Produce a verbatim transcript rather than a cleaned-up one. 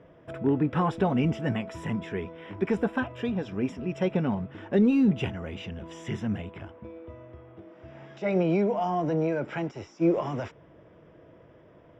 will be passed on into the next century because the factory has recently taken on a new generation of scissor maker. Jamie, you are the new apprentice. You are the